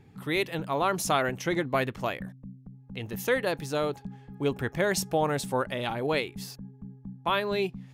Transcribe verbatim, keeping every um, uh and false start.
create an alarm siren triggered by the player. In the third episode, we'll prepare spawners for A I waves. Finally,